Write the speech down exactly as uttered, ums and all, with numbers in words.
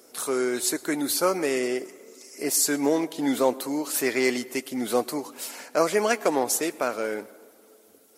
Entre ce que nous sommes et, et ce monde qui nous entoure, ces réalités qui nous entourent. Alors j'aimerais commencer par euh,